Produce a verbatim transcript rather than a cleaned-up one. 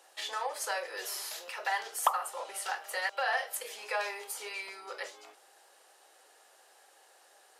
So it was Cabence, that's what we slept in. But if you go to a